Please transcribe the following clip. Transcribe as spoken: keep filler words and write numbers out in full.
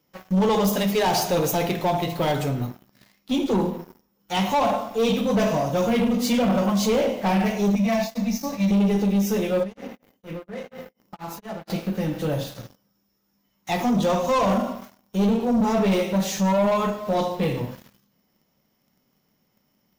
মূল অবস্থানে ফিরে আসতে হবে সার্কিট কমপ্লিট করার জন্য। কিন্তু এখন এইটুকু দেখো, যখন এইটুকু ছিল না তখন সে কারেন্টটা এদিকে আসতে দিছো, এদিকে যেতে দিছো, এইভাবে এইভাবে পাস হয়ে আবার ঠিক করতে চলে আসতো। এখন যখন এরকম ভাবে একটা শর্ট পথ পেল,